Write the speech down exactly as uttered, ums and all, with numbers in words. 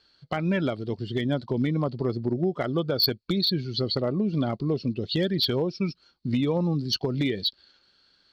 Πανέλαβε το χριστουγεννιάτικο μήνυμα του Πρωθυπουργού, καλώντας επίσης τους Αυστραλούς να απλώσουν το χέρι σε όσους βιώνουν δυσκολίες.